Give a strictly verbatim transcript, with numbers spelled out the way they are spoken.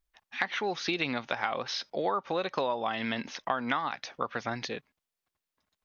Actual seating of the House or political alignments are not represented.